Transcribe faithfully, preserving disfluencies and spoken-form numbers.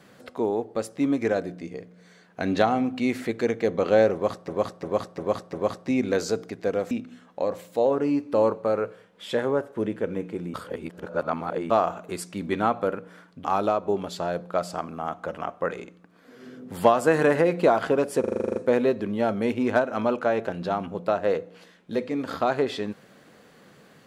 को पस्ती में गिरा देती है। अंजाम की फ़िक्र के बग़ैर वक्त वक्त वक्त वक्त वक्ती लज्जत की तरफ और फौरी तौर पर शहवत पूरी करने के लिए कदम आई, इसकी बिना पर आलाब व मसाइब का सामना करना पड़े। वाज़ह रहे कि आखिरत से पहले दुनिया में ही हर अमल का एक अंजाम होता है, लेकिन ख्वाहिश